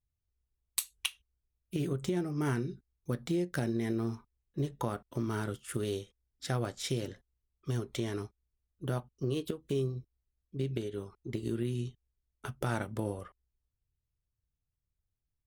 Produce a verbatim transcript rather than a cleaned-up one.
I otyeno man watye ka neno ni kot omaro cwer cawa acel me otyeno dok ng'ico piny bedo digiri apar aboro.